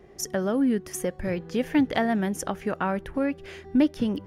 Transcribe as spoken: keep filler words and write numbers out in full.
allow you to separate different elements of your artwork, making